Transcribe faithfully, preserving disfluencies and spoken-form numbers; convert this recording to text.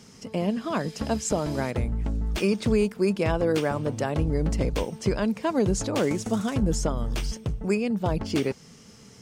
and heart of songwriting. Each week, we gather around the dining room table to uncover the stories behind the songs. We invite you to